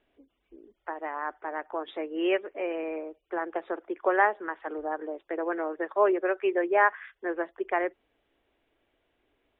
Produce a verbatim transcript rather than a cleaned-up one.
para para conseguir eh, plantas hortícolas más saludables. Pero bueno, os dejo, yo creo que Idoia nos va a explicar el